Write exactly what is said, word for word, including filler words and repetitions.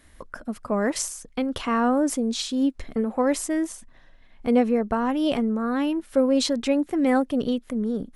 of course, and cows and sheep and horses, and of your body and mine, for we shall drink the milk and eat the meat.